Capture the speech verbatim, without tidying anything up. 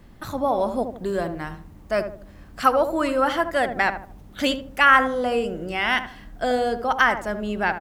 เขาบอกว่าหกเดือนนะแต่เขาก็คุยว่าถ้าเกิดแบบคลิกกันอะไรอย่างเงี้ยเออก็อาจจะมีแบบ